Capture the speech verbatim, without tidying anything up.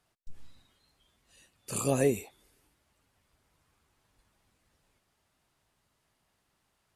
drei